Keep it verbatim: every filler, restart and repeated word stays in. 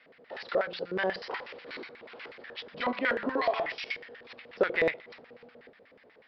describes the mess. Junkyard garage! It's okay.